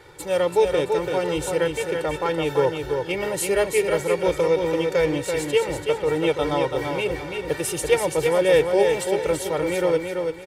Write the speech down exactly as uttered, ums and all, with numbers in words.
Работает компания Серапит и компания Док. Именно Серапит разработал эту уникальную систему, которой нет аналогов в мире. Эта система позволяет полностью трансформировать